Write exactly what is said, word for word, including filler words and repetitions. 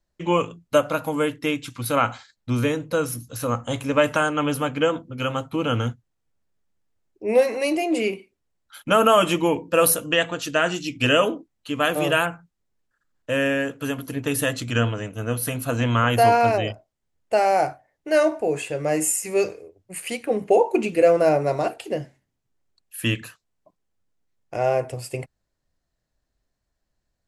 dá para converter, tipo, sei lá, duzentas, sei lá, é que ele vai estar na mesma gram, gramatura, né? Não, não entendi. Não, não, eu digo, para eu saber a quantidade de grão que vai Ah, virar, é, por exemplo, trinta e sete gramas, entendeu? Sem fazer mais ou fazer. tá, tá. Não, poxa, mas se vo- fica um pouco de grão na, na máquina? Fica. Ah, então você tem que